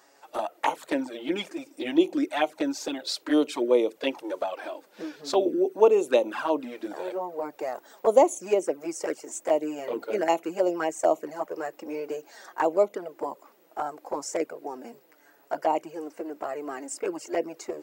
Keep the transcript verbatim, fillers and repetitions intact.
uh, African, uniquely, uniquely African-centered spiritual way of thinking about health. Mm-hmm. So w- what is that, and how do you do that? It won't work out. Well, that's years of research and study, and okay. you know, after healing myself and helping my community, I worked on a book um, called Sacred Woman, A Guide to Healing from the Body, Mind, and Spirit, which led me to